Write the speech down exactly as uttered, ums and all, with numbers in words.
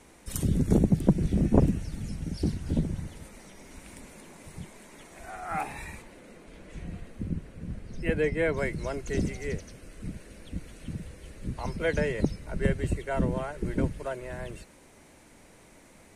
ये देखिए भाई वन केजी की पाम्पलेट है ये, अभी अभी शिकार हुआ है, वीडियो पूरा नहीं आया।